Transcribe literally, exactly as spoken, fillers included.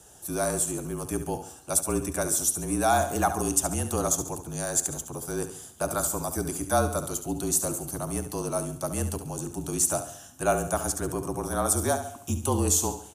ciudades y al mismo tiempo las políticas de sostenibilidad, el aprovechamiento de las oportunidades que nos procede la transformación digital, tanto desde el punto de vista del funcionamiento del ayuntamiento como desde el punto de vista de las ventajas que le puede proporcionar a la sociedad, y todo eso